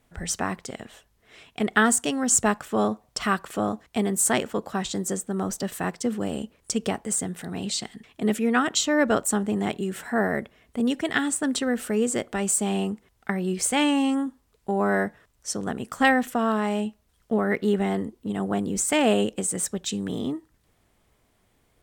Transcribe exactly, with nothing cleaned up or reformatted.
perspective. And asking respectful, tactful, and insightful questions is the most effective way to get this information. And if you're not sure about something that you've heard, then you can ask them to rephrase it by saying, "Are you saying?" or "So let me clarify," or even, you know, when you say, "Is this what you mean?"